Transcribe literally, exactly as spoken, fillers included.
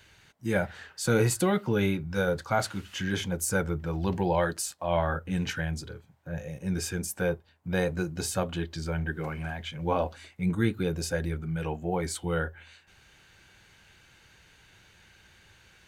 Yeah. So historically, the classical tradition had said that the liberal arts are intransitive, uh, in the sense that they, the, the subject is undergoing an action. Well, in Greek, we have this idea of the middle voice where